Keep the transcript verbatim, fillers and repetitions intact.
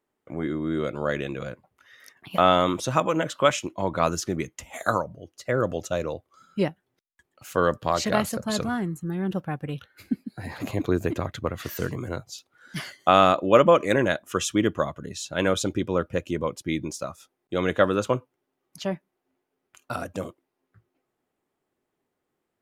We we went right into it. Yeah. Um. So how about next question? Oh God, this is gonna be a terrible, terrible title. Yeah. For a podcast. Should I supply episode. blinds in my rental property? I can't believe they talked about it for thirty minutes. Uh, what about internet for suited properties? I know some people are picky about speed and stuff. You want me to cover this one? Sure. Uh, don't.